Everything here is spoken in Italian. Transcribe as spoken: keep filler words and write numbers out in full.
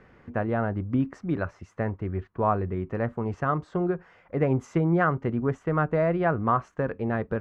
italiana di Bixby, l'assistente virtuale dei telefoni Samsung, ed è insegnante di queste materie al Master in Hyper